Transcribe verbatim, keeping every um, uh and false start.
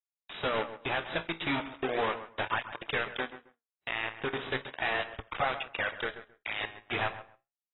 So you have seventy-two for the high character, and thirty-six as the crouching character, and you have